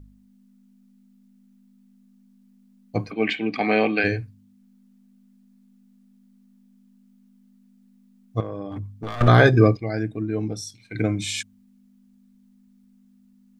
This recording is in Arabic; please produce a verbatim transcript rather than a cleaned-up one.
ما بتاكلش فول وطعمية ولا ايه؟ آه لا، انا عادي باكله عادي كل يوم، بس الفكرة مش